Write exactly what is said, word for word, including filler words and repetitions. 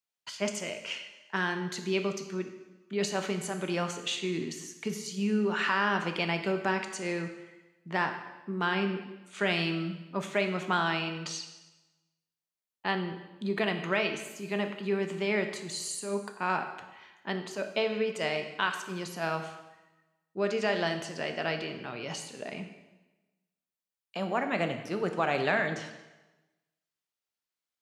pathetic, and to be able to put yourself in somebody else's shoes, because you have, again, I go back to that mind frame or frame of mind, and you're going to embrace, you're going to, you're there to soak up. And so every day asking yourself, what did I learn today that I didn't know yesterday? And what am I going to do with what I learned?